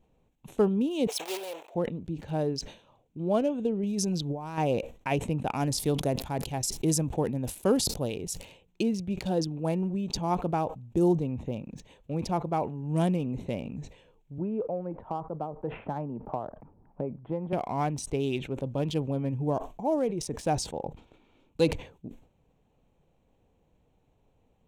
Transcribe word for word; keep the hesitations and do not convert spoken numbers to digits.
for me, it's really important because one of the reasons why I think the Honest Field Guide podcast is important in the first place is because when we talk about building things, when we talk about running things, we only talk about the shiny part. Like Ginger on stage with a bunch of women who are already successful. Like,